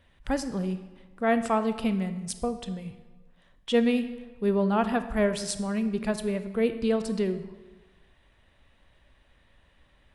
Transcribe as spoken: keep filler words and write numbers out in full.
Presently, grandfather came in and spoke to me. "Jimmy, we will not have prayers this morning because we have a great deal to do."